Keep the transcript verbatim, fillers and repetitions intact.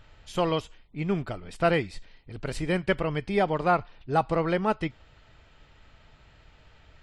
solos y nunca lo estaréis. El presidente prometía abordar la problemática